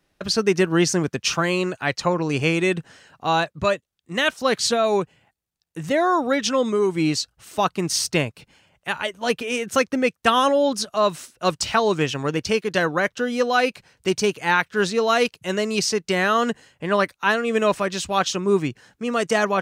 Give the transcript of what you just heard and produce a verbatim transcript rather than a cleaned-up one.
episode they did recently with the train, I totally hated. Uh, but Netflix, so their original movies fucking stink. I, like it's like the McDonald's of of television, where they take a director you like, they take actors you like, and then you sit down and you're like, I don't even know if I just watched a movie. Me and my dad watched